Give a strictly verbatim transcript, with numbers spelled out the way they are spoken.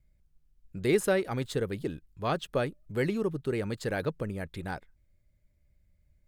தேசாய் அமைச்சரவையில் வாஜ்பாய் வெளியுறவுத்துறை அமைச்சராகப் பணியாற்றினார்.